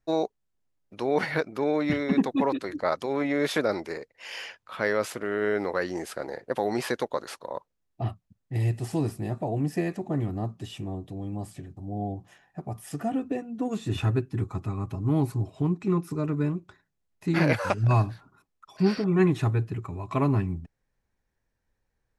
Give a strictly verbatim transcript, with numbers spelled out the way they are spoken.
どうや、どういうところというか、どういう手段で会話するのがいいんですかね。やっぱお店とかですか？あ、えーと、そうですね。やっぱお店とかにはなってしまうと思いますけれども、やっぱ津軽弁同士で喋ってる方々のその本気の津軽弁っていうのは、本当に何喋ってるかわからないん